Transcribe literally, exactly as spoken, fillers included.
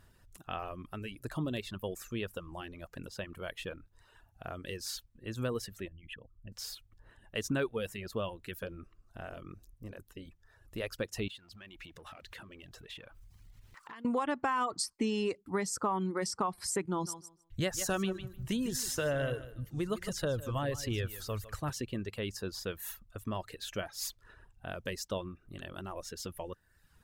Um, and the, the combination of all three of them lining up in the same direction um, is is relatively unusual. It's it's noteworthy as well, given um, you know the the expectations many people had coming into this year. And what about the risk-on, risk-off signals? Yes, yes I mean, I mean these, uh, we look at a variety of sort of classic indicators of, of market stress uh, based on, you know, analysis of volatility.